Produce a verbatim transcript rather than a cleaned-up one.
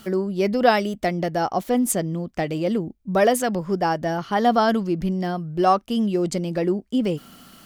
ಗಳು ಎದುರಾಳಿ ತಂಡದ ಅಫೆನ್ಸ್ಅನ್ನು ತಡೆಯಲು ಬಳಸಬಹುದಾದ ಹಲವಾರು ವಿಭಿನ್ನ ಬ್ಲಾಕಿಂಗ್ ಯೋಜನೆಗಳೂ ಇವೆ.